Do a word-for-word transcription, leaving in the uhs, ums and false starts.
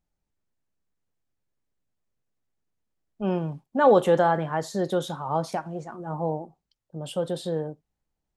嗯，那我觉得啊你还是就是好好想一想，然后怎么说，就是